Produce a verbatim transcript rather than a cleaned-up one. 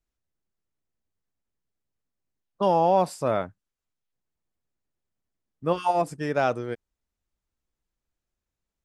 Nossa! Nossa, que irado, velho.